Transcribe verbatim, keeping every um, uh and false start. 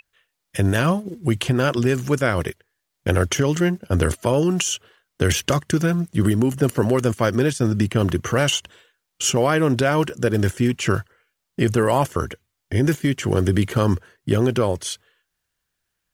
And now we cannot live without it. And our children and their phones, they're stuck to them. You remove them for more than five minutes and they become depressed. So I don't doubt that in the future, if they're offered, in the future when they become young adults,